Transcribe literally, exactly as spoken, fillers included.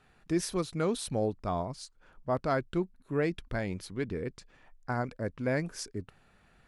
This was no small task, but I took great pains with it, and at length it